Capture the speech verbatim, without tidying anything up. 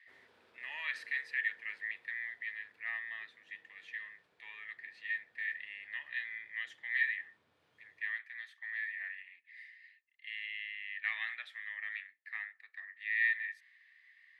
No, es que en serio transmite muy bien el drama, su situación, todo lo que siente y no, en- no es comedia, definitivamente no es comedia y, y la banda sonora me encanta también,